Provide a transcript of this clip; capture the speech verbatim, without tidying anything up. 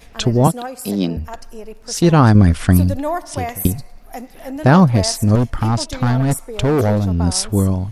to walk in. Sit I, my friend, said he. Thou hast no pastime at all in this world.